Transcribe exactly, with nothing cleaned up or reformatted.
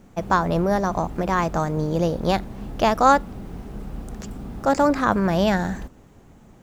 เปล่าในเมื่อเราออกไม่ได้ตอนนี้อะไรอย่างเงี้ยแกก็ก็ต้องทำไหมอ่ะ